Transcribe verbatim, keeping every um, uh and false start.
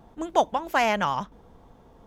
มึงปกป้องแฟนเหรอ